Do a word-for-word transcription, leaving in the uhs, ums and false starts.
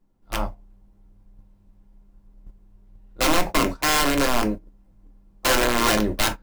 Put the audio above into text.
อ้าวแล้วแม่ขู่ฆ่านี่มันเป็นเรียนอยู่ปะ